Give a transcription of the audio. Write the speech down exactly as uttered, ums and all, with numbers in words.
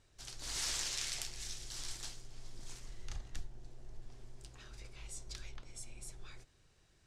I hope you guys enjoyed this A S M R.